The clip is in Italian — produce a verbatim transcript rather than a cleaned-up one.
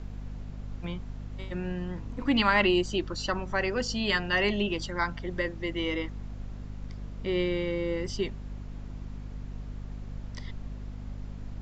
E quindi magari sì, possiamo fare così e andare lì che c'è anche il bel vedere. E sì.